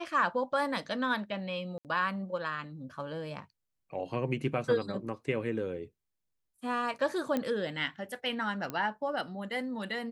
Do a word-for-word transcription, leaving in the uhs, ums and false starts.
ค่ะพวกเปิ้ลน่ะก็นอนกันในหมู่บ้านโบราณของเขาเลยอ่ะอ๋อเขาก็มีที่พักสำหรับนักนักเที่ยวให้เลยใช่ก็คือคนอื่นน่ะเขาจะไปนอนแบบว่าพวกแบบโมเดิร์นโมเดิร์น